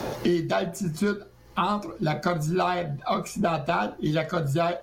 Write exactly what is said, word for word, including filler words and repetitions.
et d'altitude entre la cordillère occidentale et la cordillère